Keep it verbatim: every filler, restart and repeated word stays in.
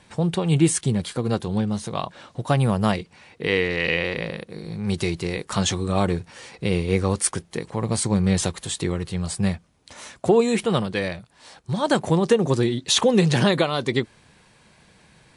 本当にリスキーな企画だと思いますが、他にはない、えー、見ていて感触がある、えー、映画を作って、これがすごい名作として言われていますね。こういう人なので、まだこの手のこと仕込んでんじゃないかなって結構